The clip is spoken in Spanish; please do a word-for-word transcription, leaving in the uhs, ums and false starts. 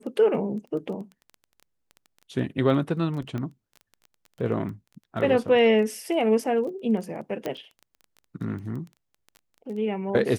futuro, un fruto. Sí, igualmente no es mucho, ¿no? Pero algo Pero es algo. pues sí, algo es algo y no se va a perder. Ujú. Pues, Eh, digamos, Es,